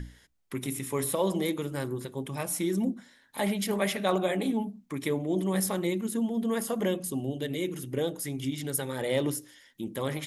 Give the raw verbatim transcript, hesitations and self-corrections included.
Porque se for só os negros na luta contra o racismo, a gente não vai chegar a lugar nenhum. Porque o mundo não é só negros e o mundo não é só brancos. O mundo é negros, brancos, indígenas, amarelos. Então a gente